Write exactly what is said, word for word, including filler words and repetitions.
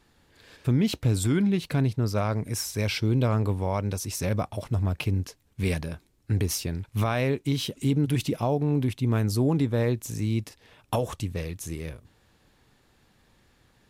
Für mich persönlich kann ich nur sagen, ist sehr schön daran geworden, dass ich selber auch nochmal Kind werde. Ein bisschen. Weil ich eben durch die Augen, durch die mein Sohn die Welt sieht, auch die Welt sehe.